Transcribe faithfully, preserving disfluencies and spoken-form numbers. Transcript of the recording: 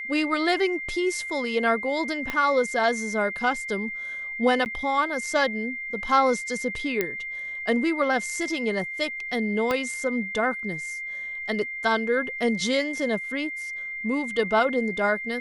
We were living peacefully in our golden palace as is our custom, when upon a sudden the palace disappeared, and we were left sitting in a thick and noisome darkness. And it thundered, and jinns and afrits moved about in the darkness.